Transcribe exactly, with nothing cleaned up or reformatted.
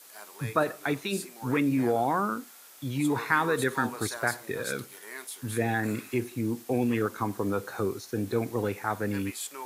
But I think when you are, you have a different perspective than if you only are come from the coast and don't really have any